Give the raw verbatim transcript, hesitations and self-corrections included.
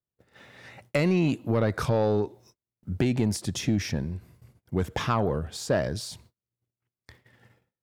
Any, what I call, big institution with power says,